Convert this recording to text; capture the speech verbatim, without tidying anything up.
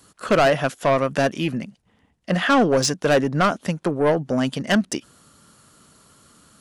could I have thought of that evening, and how was it that I did not think the world blank and empty?